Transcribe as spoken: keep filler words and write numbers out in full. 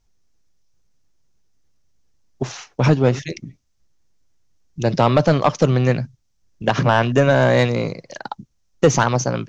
اوف، واحد وعشرين. ده انت عامة اكتر مننا. ده احنا عندنا يعني تسعة مثلا